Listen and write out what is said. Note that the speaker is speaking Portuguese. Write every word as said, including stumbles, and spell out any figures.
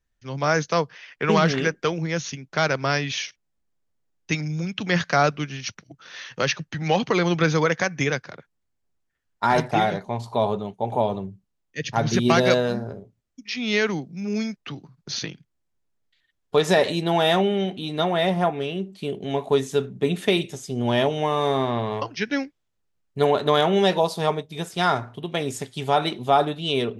normais e tal. Eu não acho que ele é Uhum. tão ruim assim, cara, mas tem muito mercado de, tipo. Eu acho que o maior problema do Brasil agora é cadeira, cara. Ai, Cadeira cara, concordo, concordo. é tipo, você paga muito Cadeira. dinheiro, muito, assim. Pois é, e não é um, e não é realmente uma coisa bem feita, assim, não é Não, uma, de jeito nenhum. não, é- não é um negócio realmente diga assim, ah, tudo bem, isso aqui vale, vale o dinheiro.